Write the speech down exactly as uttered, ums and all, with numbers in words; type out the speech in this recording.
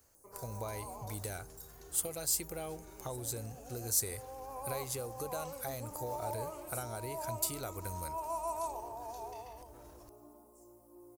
फंबाय बिदा सदाशिबराव भाउजों लोगोसे रायजोआव गोदान आयेनख' आरो राङारि खान्थि लाबोदोंमोन।